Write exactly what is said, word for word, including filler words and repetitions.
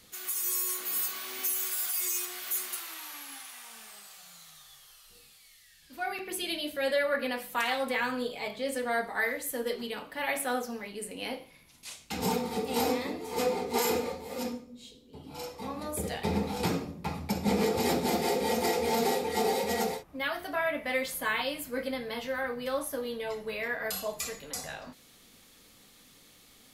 Before we proceed any further, we're going to file down the edges of our bars so that we don't cut ourselves when we're using it. And should be almost done. Now with the bar at a better size, we're going to measure our wheel so we know where our bolts are going to go.